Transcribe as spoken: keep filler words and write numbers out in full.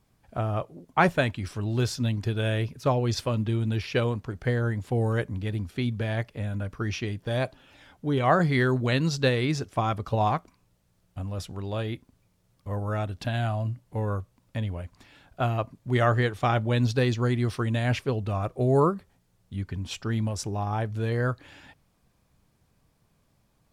Uh, I thank you for listening today. It's always fun doing this show and preparing for it and getting feedback, and I appreciate that. We are here Wednesdays at five o'clock, unless we're late or we're out of town or anyway. Uh, we are here at five Wednesdays, radio free nashville dot org. You can stream us live there.